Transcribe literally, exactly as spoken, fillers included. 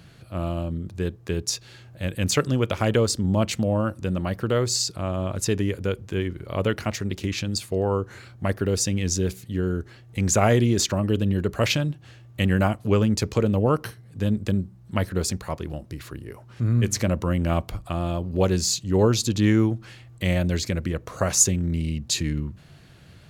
Um, that that and, and certainly with the high dose, much more than the microdose. Uh, I'd say the, the the other contraindications for microdosing is if your anxiety is stronger than your depression and you're not willing to put in the work, then then microdosing probably won't be for you. Mm. It's going to bring up uh, what is yours to do, and there's going to be a pressing need to